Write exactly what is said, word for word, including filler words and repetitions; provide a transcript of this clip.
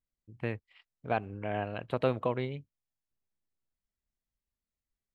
Thế bạn à, cho tôi một câu đi.